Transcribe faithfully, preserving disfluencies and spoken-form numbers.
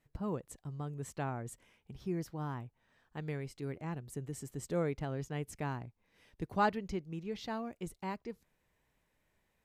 poets among the stars, and here's why. I'm Mary Stewart Adams, and this is the Storyteller's Night Sky. The quadrantid meteor shower is active